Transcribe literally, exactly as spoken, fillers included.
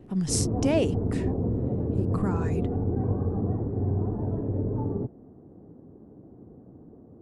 "A mistake," he cried.